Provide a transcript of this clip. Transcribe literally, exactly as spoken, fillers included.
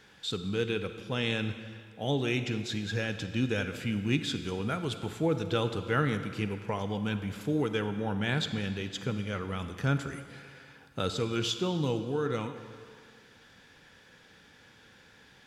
submitted a plan. All agencies had to do that a few weeks ago, and that was before the Delta variant became a problem and before there were more mask mandates coming out around the country. Uh, so there's still no word on